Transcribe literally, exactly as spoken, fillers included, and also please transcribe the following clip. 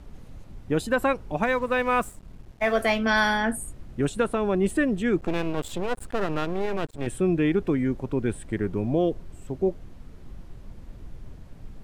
吉田さん、おはようございます。おはようございます。吉田さんはにせんじゅうきゅうねんのしがつから浪江町に住んでいるということですけれども、そこ